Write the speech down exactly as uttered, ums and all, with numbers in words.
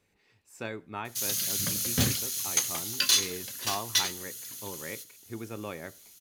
So my first L G B T Q plus icon is Karl Heinrich Ulrich, who was a lawyer.